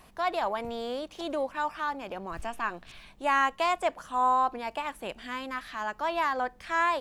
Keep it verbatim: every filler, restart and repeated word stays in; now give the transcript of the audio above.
ก็เดี๋ยววันนี้ที่ดูคร่าวๆเนี่ยเดี๋ยวหมอจะสั่งยาแก้เจ็บคอเป็นยาแก้อักเสบให้นะคะแล้วก็ยาลดไข้